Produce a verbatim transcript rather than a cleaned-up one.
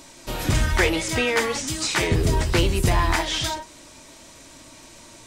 Britney Spears to Baby Bash